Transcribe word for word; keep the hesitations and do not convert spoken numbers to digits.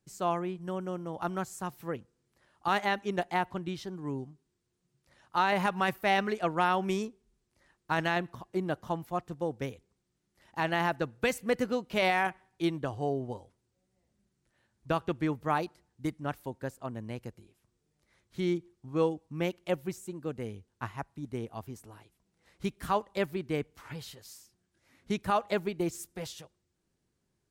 sorry, no, no, no, I'm not suffering. I am in the air-conditioned room. I have my family around me, and I'm in a comfortable bed. And I have the best medical care in the whole world. Doctor Bill Bright did not focus on the negative. He will make every single day a happy day of his life. He count every day precious. He count every day special.